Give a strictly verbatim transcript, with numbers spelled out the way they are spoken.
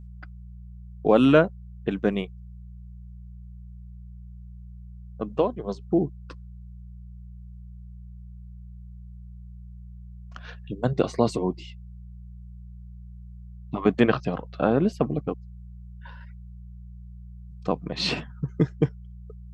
ولا البانيه؟ الضاني مظبوط. المندي اصلها سعودي. طب اديني اختيارات، أنا لسه بقول لك. طب ماشي.